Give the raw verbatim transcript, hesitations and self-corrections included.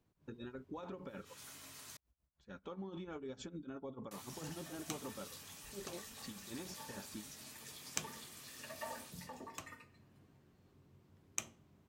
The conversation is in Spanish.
de tener cuatro perros. O sea, todo el mundo tiene la obligación de tener cuatro perros. No puedes no tener cuatro perros. Okay. Si tenés, es así.